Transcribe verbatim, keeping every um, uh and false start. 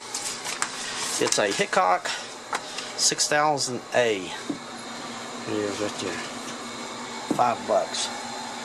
It's a Hickok six thousand A. Here's right there. Five bucks.